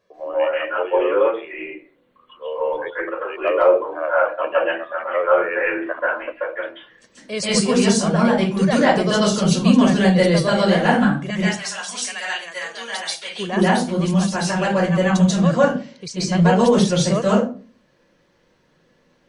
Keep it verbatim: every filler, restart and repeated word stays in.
como en apoyo, y incluso se ha publicado como una campaña que se llama de la administración. Es, es curioso, ¿no? La lectura que todos consumimos durante el estado de alarma. Gracias a la música, a la literatura, a las películas, pudimos pasar la cuarentena mucho mejor. Y sin embargo, vuestro sector